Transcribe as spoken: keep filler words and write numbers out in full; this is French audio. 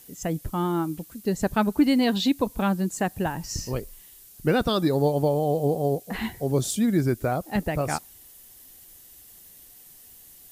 ça y prend beaucoup de, ça prend beaucoup d'énergie pour prendre une, sa place. Oui. Mais là, attendez, on va, on va, on, on, on va suivre les étapes. Ah, d'accord. Parce...